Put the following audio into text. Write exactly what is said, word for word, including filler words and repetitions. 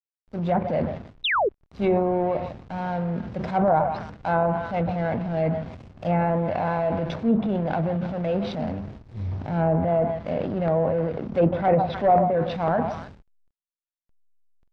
subjected to um, the cover-ups of Planned Parenthood and uh, the tweaking of information uh, that, uh, you know, they try to scrub their charts